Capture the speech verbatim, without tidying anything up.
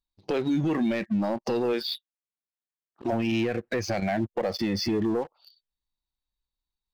pues muy gourmet, ¿no? Todo es muy artesanal, por así decirlo.